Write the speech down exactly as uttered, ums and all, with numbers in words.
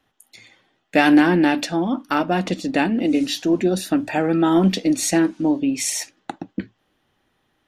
Bernard Nathan arbeitete dann in den Studios von Paramount in Saint-Maurice.